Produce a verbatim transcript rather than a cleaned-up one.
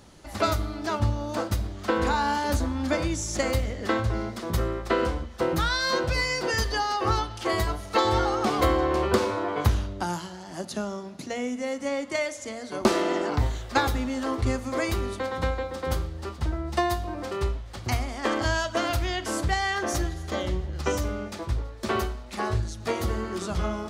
No cars and races. My baby don't care for. I don't play the day that says well. My baby don't care for races. And other expensive things. Cause baby's a home.